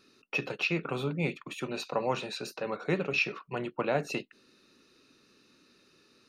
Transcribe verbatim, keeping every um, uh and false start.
Читачі розуміють усю неспроможність системи хитрощів, маніпуляцій